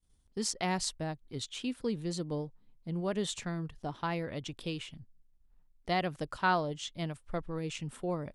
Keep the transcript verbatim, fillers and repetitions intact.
This aspect is chiefly visible in what is termed the higher education, that of the college and of preparation for it.